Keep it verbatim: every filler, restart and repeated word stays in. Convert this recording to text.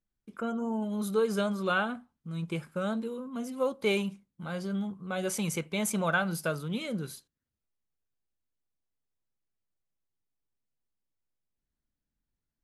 ficando uns dois anos lá no intercâmbio, mas e voltei. Mas, eu não, mas assim, você pensa em morar nos Estados Unidos?